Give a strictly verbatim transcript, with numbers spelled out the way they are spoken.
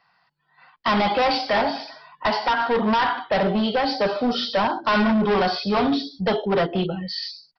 En aquestes està format per bigues de fusta amb ondulacions decoratives.